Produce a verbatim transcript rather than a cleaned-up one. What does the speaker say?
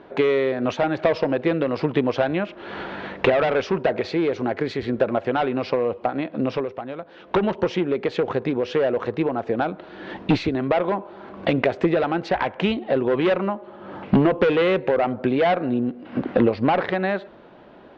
que nos han estado sometiendo en los últimos años, que ahora resulta que sí, es una crisis internacional y no solo, española, no solo española, ¿cómo es posible que ese objetivo sea el objetivo nacional y, sin embargo, en Castilla-La Mancha, aquí el Gobierno no pelee por ampliar ni los márgenes